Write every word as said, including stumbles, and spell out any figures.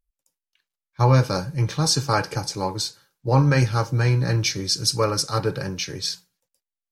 However, in classified catalogs, one may have main entries as well as added entries.